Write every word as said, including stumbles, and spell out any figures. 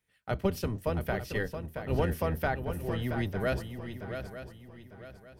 I put some fun I facts some here. Fun facts and one here. fun fact before you read the rest. You read the rest.